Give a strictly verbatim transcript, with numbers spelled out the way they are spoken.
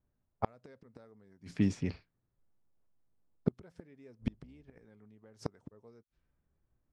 Ahora te voy a preguntar algo medio difícil. ¿Tú preferirías vivir en el universo de Juego de